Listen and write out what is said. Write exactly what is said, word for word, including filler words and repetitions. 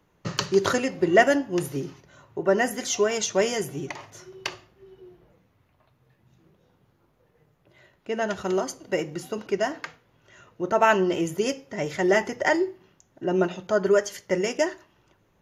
يتخلط باللبن والزيت، وبنزل شويه شويه زيت كده. انا خلصت، بقت بالسمك كده. وطبعا الزيت هيخليها تتقل لما نحطها دلوقتي في التلاجة،